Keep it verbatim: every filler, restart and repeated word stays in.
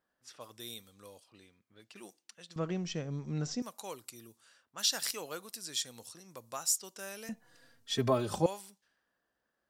צפרדעים הם לא אוכלים, וכאילו, יש דברים שהם מנסים הכל, כאילו, מה שהכי הורג אותי זה שהם אוכלים בבסטות האלה, שברחוב,